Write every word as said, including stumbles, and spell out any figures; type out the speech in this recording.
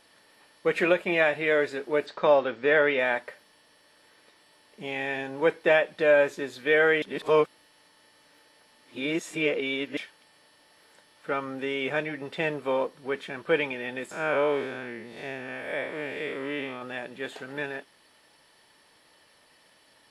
What you're looking at here is what's called a variac, and what that does is vary from the one hundred ten volt, which I'm putting it in. It's on that in just a minute.